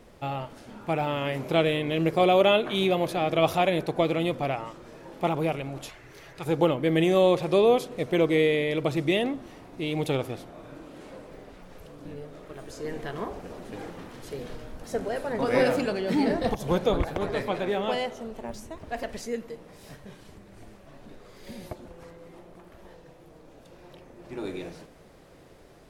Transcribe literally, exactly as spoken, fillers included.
para entrar en el mercado laboral y vamos a trabajar en estos cuatro años para, para apoyarles mucho. Entonces, bueno, bienvenidos a todos, espero que lo paséis bien y muchas gracias. Pues la presidenta, ¿no? Sí. ¿Se puede poner? ¿Puedo decir lo que yo quiera? Por supuesto, por supuesto, faltaría más. ¿Puede centrarse? Gracias, presidente. Di lo que quieras.